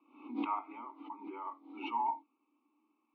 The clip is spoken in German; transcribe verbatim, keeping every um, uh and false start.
daher von der